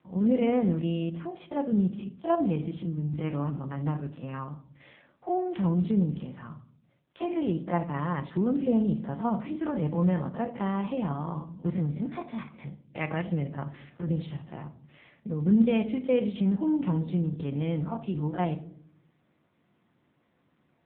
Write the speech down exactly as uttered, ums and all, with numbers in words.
오늘은 우리 청취자분이 직접 내주신 문제로 한번 만나볼게요. 홍정주님께서 책을 읽다가 좋은 표현이 있어서 퀴즈로 내보면 어떨까 해요. 웃음 웃음 하트 하트 라고 하시면서 보내주셨어요. 문제에 출제해주신 홍정주님께는 커피 모바일